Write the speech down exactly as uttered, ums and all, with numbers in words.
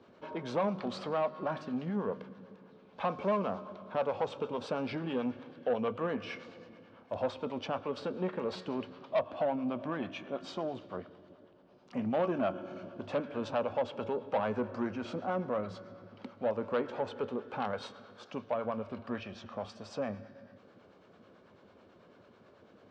Examples throughout Latin Europe. Pamplona had a hospital of San Julian on a bridge. A hospital chapel of Saint Nicholas stood upon the bridge at Salisbury. In Modena, the Templars had a hospital by the bridge of Saint Ambrose, while the great hospital at Paris stood by one of the bridges across the Seine.